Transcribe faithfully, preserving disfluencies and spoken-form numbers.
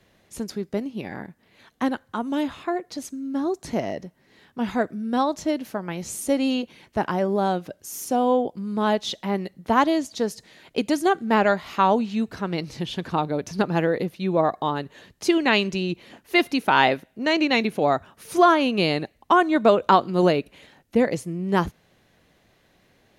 since we've been here. And uh, my heart just melted. My heart melted for my city that I love so much. And that is just, it does not matter how you come into Chicago. It does not matter if you are on two ninety, fifty-five, ninety ninety-four, flying in on your boat out in the lake. There is nothing